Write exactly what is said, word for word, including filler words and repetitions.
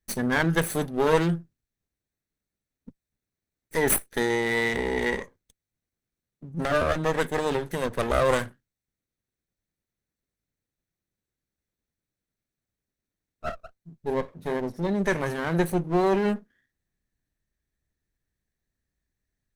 Nacional de fútbol, este, no, no recuerdo la última palabra. Fede- Federación Internacional de Fútbol,